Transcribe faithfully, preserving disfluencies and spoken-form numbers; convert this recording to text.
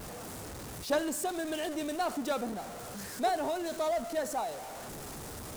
شل السم من عندي من هناك وجاب هنا. من هو اللي طلبك يا ساير؟